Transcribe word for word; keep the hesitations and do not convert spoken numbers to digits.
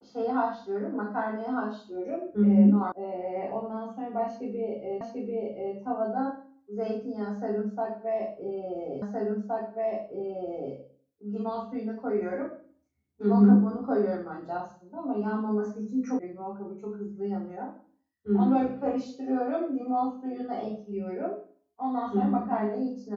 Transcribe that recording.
şeyi haşlıyorum, makarnayı haşlıyorum. Hı Eee, hı. norm eee, ondan sonra başka bir, eee, başka bir, eee, tavada zeytinyağı, sarımsak ve, eee, sarımsak ve, eee, limon suyunu koyuyorum. Hı Limon hı. kabuğunu koyuyorum önce aslında ama yanmaması için çok limon kabuğu çok hızlı yanıyor. Onu böyle bir Hımm. karıştırıyorum. Limon suyunu ekliyorum. Ondan Hı sonra hı. makarnayı içine